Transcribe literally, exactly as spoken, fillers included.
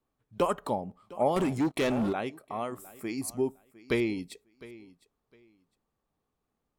dot com, or you can like our Facebook page.